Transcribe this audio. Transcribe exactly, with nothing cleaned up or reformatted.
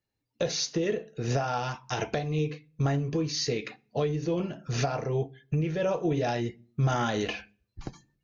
Ystyr dda arbennig mae'n bwysig oeddwn farw nifer o wyau maer.